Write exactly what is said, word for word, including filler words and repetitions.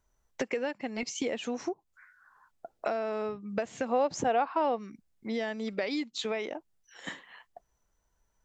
كده كان نفسي اشوفه. أه بس هو بصراحة يعني بعيد شوية.